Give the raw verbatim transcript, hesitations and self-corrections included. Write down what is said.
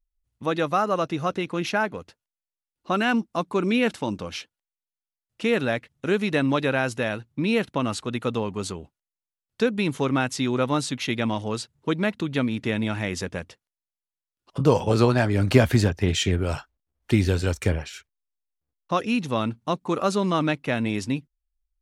Vagy a vállalati hatékonyságot? Ha nem, akkor miért fontos? Kérlek, röviden magyarázd el, miért panaszkodik a dolgozó. Több információra van szükségem ahhoz, hogy meg tudjam ítélni a helyzetet. A dolgozó nem jön ki a fizetéséből. Tízezret keres. Ha így van, akkor azonnal meg kell nézni,